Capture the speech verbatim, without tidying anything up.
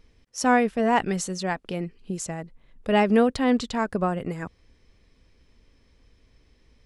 "Sorry for that, Missus Rapkin," he said, "but I've no time to talk about it now.